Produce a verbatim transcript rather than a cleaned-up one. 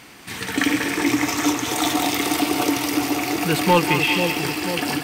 The small fish.